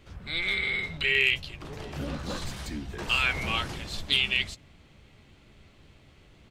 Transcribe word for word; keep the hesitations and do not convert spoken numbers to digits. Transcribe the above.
Mmm, bacon. Let's do this. I'm Marcus Phoenix.